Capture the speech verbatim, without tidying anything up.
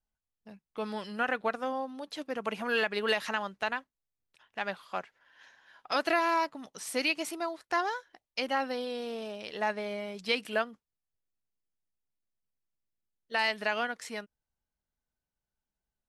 Eh, Como no recuerdo mucho, pero por ejemplo la película de Hannah Montana, la mejor. Otra como serie que sí me gustaba era de la de Jake Long, la del dragón occidental.